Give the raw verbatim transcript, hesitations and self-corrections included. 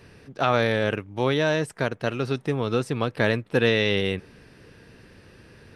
A ver, voy a descartar los últimos dos y me voy a quedar entre